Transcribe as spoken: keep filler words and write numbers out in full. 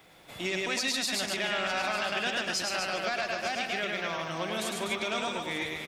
Y después ellos se nos tiraron a agarrar la pelota, empezaron a tocar, a tocar y creo que no, nos volvimos un poquito locos porque